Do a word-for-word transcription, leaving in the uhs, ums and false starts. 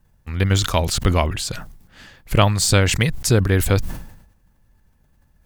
musikalsk begavelse. Franz Schmidt blir født